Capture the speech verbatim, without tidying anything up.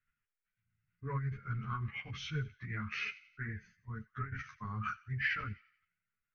Roedd yn amhosib deall beth oedd Grufft fach eisiau.